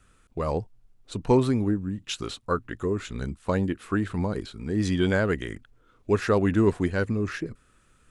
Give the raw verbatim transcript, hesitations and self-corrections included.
Well, supposing we reach this Arctic Ocean and find it free from ice and easy to navigate, what shall we do if we have no ship?